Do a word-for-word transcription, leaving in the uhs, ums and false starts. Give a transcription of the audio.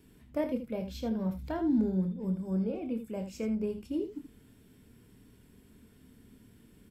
the reflection of the moon, उन्होंने reflection देखी